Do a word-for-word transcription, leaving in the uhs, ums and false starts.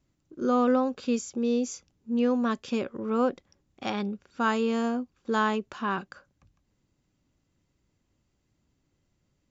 Lorong Kismis New Market Road and Firefly Park